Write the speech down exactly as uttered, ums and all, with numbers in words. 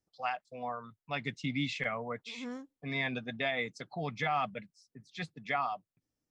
platform like a T V show, which mm-hmm. in the end of the day, it's a cool job, but it's it's just a job.